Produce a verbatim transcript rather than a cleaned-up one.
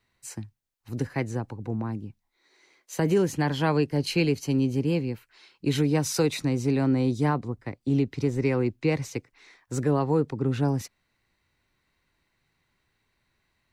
вдыхать запах бумаги. Садилась на ржавые качели в тени деревьев и, жуя сочное зеленое яблоко или перезрелый персик, с головой погружалась